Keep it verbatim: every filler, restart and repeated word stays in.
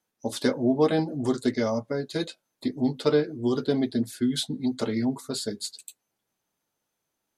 Auf der oberen wurde gearbeitet, die untere wurde mit den Füßen in Drehung versetzt.